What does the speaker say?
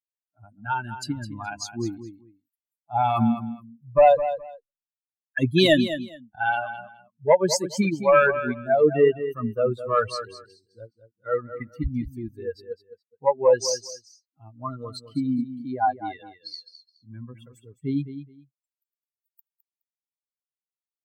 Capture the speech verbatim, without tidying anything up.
uh, nine and ten last week. Um, but again, uh, what was the key word we noted from those verses? Or we continue through this. What was uh, one of those key key ideas? Remember, starts with P.